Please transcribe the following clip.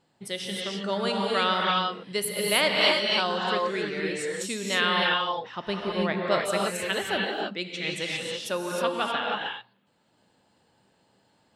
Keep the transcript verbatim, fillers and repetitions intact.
transition from going from this event that you held for three years to now helping people write books? Like, that's kind of a big transition. So we'll talk about that.